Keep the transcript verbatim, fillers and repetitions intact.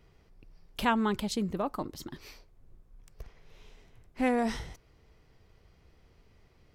kan man kanske inte vara kompis med? Uh,